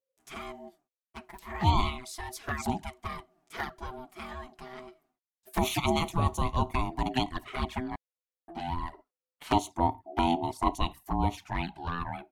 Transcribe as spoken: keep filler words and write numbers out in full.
ten. Yeah, so it's hard to get that top-level talent guy. For sure, that's where it's like, okay, but again, with Hedger, uh, Kispert, Davis, that's like four straight lottery